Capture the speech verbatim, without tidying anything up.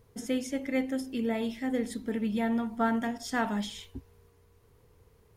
Los Seis Secretos y la hija del supervillano Vandal Savage.